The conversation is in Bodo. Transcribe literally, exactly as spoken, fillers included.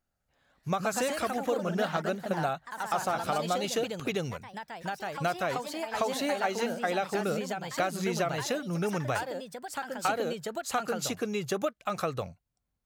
माखासे खाबुफोर मोननो हागोन होनना आसा खालामनानैसो फैदोंमोन, नाथाय खावसे आइजें-आइलाखौनो गाज्रि जानायसो नुनो मोनबाय आरो साखोन-सिखोननि जोबोद आंखाल दं।